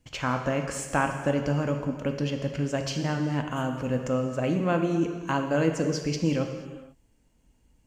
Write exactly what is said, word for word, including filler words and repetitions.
začátek, start tady toho roku, protože teprve začínáme a bude to zajímavý a velice úspěšný rok.